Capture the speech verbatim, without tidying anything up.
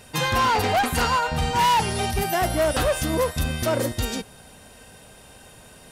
Sampai kita jerusu pergi